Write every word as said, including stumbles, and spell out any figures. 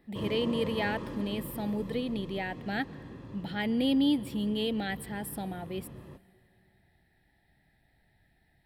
धेरै निर्यात हुने समुद्री निर्यातमा भान्नेमी झिँगे माछा समावेश